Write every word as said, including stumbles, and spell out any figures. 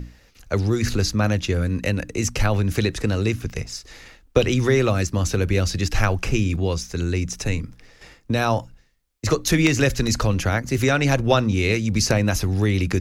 a ruthless manager, and, and is Calvin Phillips going to live with this? But he realised, Marcelo Bielsa, just how key he was to the Leeds team. Now, he's got two years left in his contract. If he only had one year, you'd be saying that's a really good